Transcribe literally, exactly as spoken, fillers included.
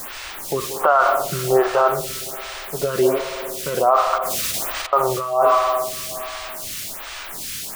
उत्तर निर्धन, गरीब, रक्त कंगाल।